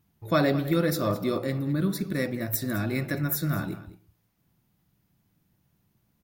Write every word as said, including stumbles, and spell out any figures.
Quale miglior esordio e numerosi premi nazionali e internazionali.